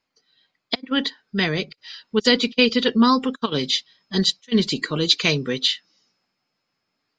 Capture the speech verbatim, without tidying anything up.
Edward Merrick was educated at Marlborough College and Trinity College, Cambridge.